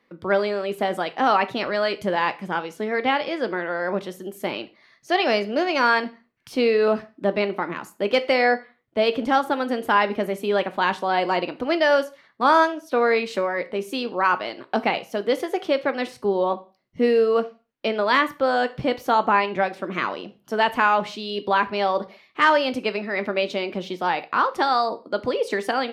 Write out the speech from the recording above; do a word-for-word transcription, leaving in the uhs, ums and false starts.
brilliantly says, like, oh, I can't relate to that because obviously her dad is a murderer, which is insane. So anyways, moving on to the abandoned farmhouse. They get there. They can tell someone's inside because they see, like, a flashlight lighting up the windows. Long story short, they see Robin. Okay, so this is a kid from their school who, in the last book, Pip saw buying drugs from Howie. So that's how she blackmailed Howie into giving her information because she's like, I'll tell the police you're selling